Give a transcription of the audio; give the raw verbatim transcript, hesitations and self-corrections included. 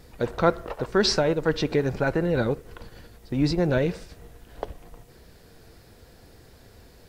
I've cut the first side of our chicken and flattened it out. So using a knife,